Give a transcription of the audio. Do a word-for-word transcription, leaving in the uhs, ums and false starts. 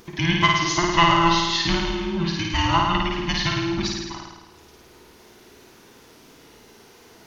Utilitzats centre de negociació lingüística, la planificació lingüística.